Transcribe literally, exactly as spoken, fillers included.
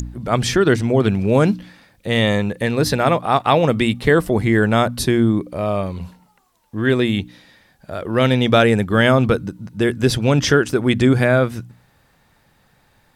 I'm sure there's more than one. And and listen, I don't. I, I want to be careful here not to um, really uh, run anybody in the ground. But th- there, this one church that we do have,